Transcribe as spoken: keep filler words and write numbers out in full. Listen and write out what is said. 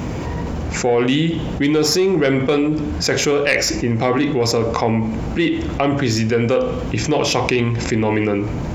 For Lee, witnessing rampant sexual acts in public was a complete unprecedented, if not shocking, phenomenon.